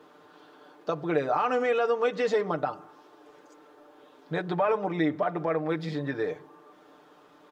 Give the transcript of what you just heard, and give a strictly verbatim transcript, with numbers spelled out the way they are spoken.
தப்பு கிடையாது. ஆணுமே இல்லாத முயற்சியை செய்ய மாட்டான். நேற்று பாலமுரளி பாட்டு பாட முயற்சி செஞ்சது